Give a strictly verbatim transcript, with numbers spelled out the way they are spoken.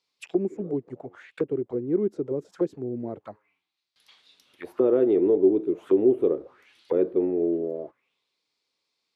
субботнику, который планируется двадцать восьмого марта. Весна ранее, много вытащится мусора, поэтому